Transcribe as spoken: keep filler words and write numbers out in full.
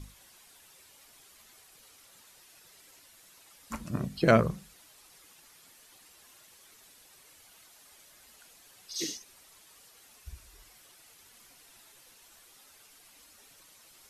Chiaro.